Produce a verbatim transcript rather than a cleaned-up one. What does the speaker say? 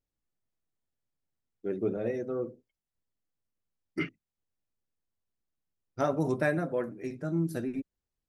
बिल्कुल, अरे ये तो। हाँ, वो होता है ना, बॉडी एकदम शरीर